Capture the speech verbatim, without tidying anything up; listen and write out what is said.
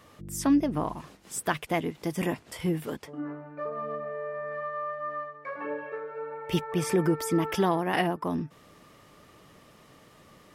Som det var stack där ut ett rött huvud. Pippi slog upp sina klara ögon.